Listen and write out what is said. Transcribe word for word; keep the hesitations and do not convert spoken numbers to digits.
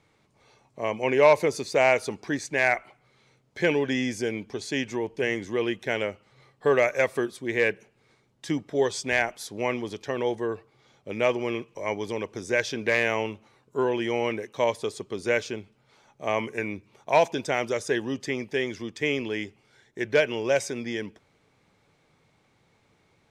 Um, on the offensive side, some pre-snap penalties and procedural things really kind of hurt our efforts. We had two poor snaps. One was a turnover. Another one uh, was on a possession down early on that cost us a possession. Um, and oftentimes I say routine things routinely. It doesn't lessen the importance.